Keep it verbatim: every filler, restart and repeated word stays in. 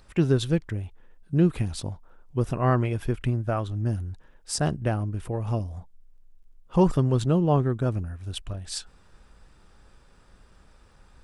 After this victory, Newcastle, with an army of fifteen thousand men, sat down before Hull. Hotham was no longer governor of this place.